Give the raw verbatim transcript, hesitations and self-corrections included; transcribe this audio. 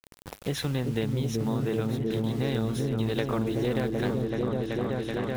Es un endemismo de los Pirineos y de la cordillera Cantábrica.